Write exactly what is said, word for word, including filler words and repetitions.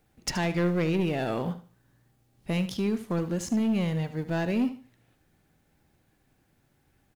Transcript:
Tiger Radio. Thank you for listening in, everybody.